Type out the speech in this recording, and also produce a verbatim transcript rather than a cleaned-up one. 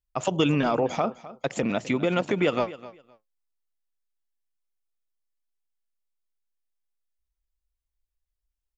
افضل اني اروحها اكثر من اثيوبيا، لان اثيوبيا غ...